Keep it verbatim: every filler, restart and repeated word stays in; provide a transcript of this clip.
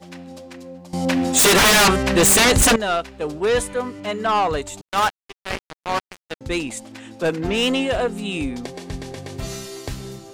should have the sense enough, the wisdom and knowledge, not to take the heart of the beast. But many of you